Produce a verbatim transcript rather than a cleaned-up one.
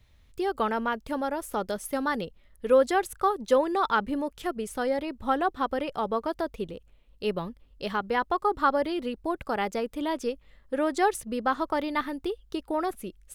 ଭାରତୀୟ ଗଣମାଧ୍ୟମର ସଦସ୍ୟମାନେ ରୋଜର୍ସଙ୍କ ଯୌନ ଆଭିମୁଖ୍ୟ ବିଷୟରେ ଭଲ ଭାବରେ ଅବଗତ ଥିଲେ ଏବଂ ଏହା ବ୍ୟାପକ ଭାବରେ ରିପୋର୍ଟ କରାଯାଇଥିଲା ଯେ ରୋଜର୍ସ ବିବାହ କରିନାହାନ୍ତି କି କୌଣସି